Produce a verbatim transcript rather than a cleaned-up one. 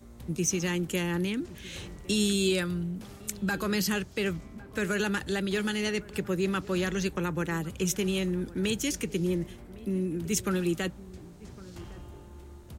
vint-i-sis anys que anem, i va començar per, per veure la, la millor manera de, que podíem apoyar-los i col·laborar. Ells tenien metges que tenien disponibilitat